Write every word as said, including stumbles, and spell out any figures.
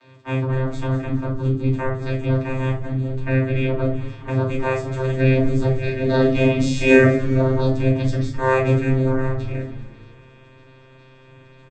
I am sorry and completely terms I feel can happen the entire video. I hope you guys enjoyed the video. Please like the video, like and share if you are well to, and subscribe if you're new around here.